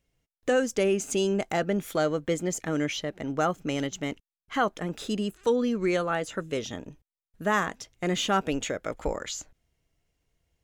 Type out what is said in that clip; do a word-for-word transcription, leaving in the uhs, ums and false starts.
Those days seeing the ebb and flow of business ownership and wealth management helped Ankiti fully realize her vision. That and a shopping trip, of course.